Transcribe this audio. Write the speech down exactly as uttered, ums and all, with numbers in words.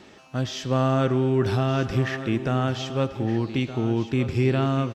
अश्वारूढाधिष्ठिताश्वकोटिकोटिभिरावृताः